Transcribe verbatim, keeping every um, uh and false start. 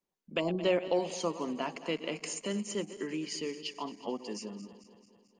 Bender also conducted extensive research on autism.